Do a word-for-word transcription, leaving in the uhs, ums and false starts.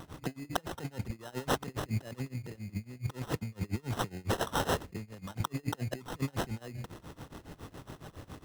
Estas capacidades presentaron emprendimientos novedosos en la materia del Derecho Nacional